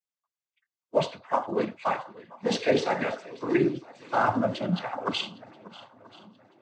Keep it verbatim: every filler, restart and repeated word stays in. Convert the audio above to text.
What's the proper way to fight? In this case, I got to agree with the challenge.